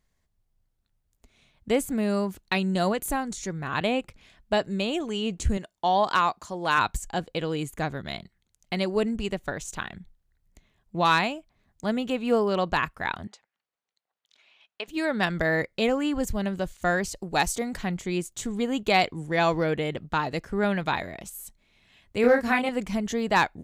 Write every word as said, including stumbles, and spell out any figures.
This move, I know it sounds dramatic, but may lead to an all-out collapse of Italy's government, and it wouldn't be the first time. Why? Let me give you a little background. If you remember, Italy was one of the first Western countries to really get railroaded by the coronavirus. They were kind of the country that